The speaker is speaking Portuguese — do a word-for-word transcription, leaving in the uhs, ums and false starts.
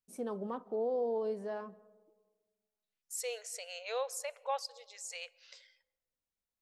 ensina alguma coisa. Sim, sim. Eu sempre gosto de dizer.